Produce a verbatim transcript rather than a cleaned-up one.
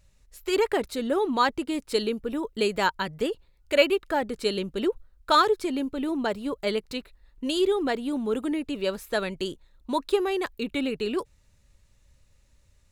స్థిర ఖర్చుల్లో మార్టిగేజ్ చెల్లింపులు లేదా అద్దె, క్రెడిట్ కార్డు చెల్లింపులు, కారు చెల్లింపులు మరియు ఎలక్ట్రిక్, నీరు మరియు మురుగునీటి వ్యవస్థ వంటి ముఖ్యమైన యుటిలిటీలు.